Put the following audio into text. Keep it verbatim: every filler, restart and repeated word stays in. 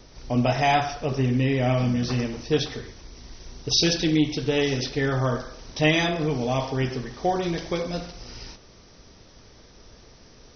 on behalf of the Amelia Island Museum of History. Assisting me today is Gerhard Tam, who will operate the recording equipment.